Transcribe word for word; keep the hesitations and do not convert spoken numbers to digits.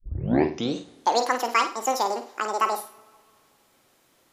Die Edwin Tong Chun Fai and Sun Xueling are in the database.